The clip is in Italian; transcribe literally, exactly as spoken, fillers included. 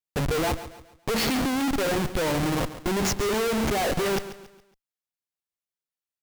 costituì per Antonio un'esperienza di